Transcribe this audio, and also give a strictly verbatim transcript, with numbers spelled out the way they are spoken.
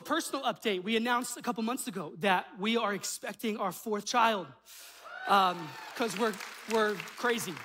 Personal update, we announced a couple months ago that we are expecting our fourth child. Um, because we're, we're crazy.